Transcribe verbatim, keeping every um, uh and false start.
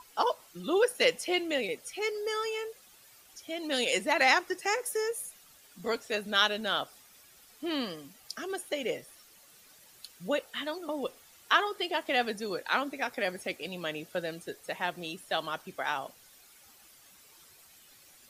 Oh, Lewis said ten million. ten million? ten million. Is that after taxes? Brooke says not enough. Hmm. I'm going to say this. What? I don't know. I don't think I could ever do it. I don't think I could ever take any money for them to, to have me sell my people out.